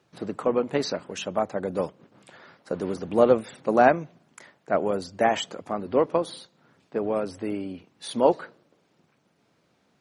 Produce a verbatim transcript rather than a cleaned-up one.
to the Korban Pesach, or Shabbat HaGadol. So there was the blood of the lamb that was dashed upon the doorposts. There was the smoke